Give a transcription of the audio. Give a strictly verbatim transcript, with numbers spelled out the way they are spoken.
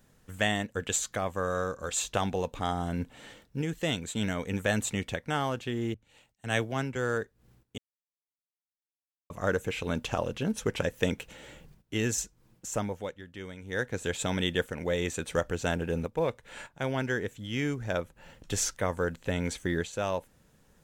invent or discover or stumble upon new things, you know, invents new technology. And I wonder of artificial intelligence, which I think is some of what you're doing here, because there's so many different ways it's represented in the book. I wonder if you have discovered things for yourself